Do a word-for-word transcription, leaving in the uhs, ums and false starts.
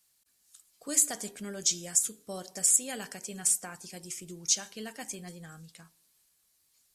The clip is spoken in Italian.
Questa tecnologia supporta sia la catena statica di fiducia che la catena dinamica.